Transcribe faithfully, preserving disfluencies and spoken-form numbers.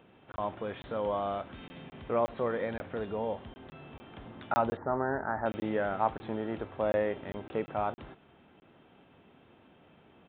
accomplish. So uh, they're all sort of in it for the goal. Uh, this summer, I had the uh, opportunity to play in Cape Cod.